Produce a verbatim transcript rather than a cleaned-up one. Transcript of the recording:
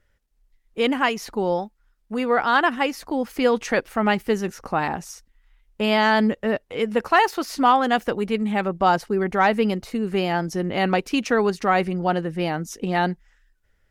in high school. We were on a high school field trip for my physics class. And uh, the class was small enough that we didn't have a bus. We were driving in two vans, and, and my teacher was driving one of the vans. And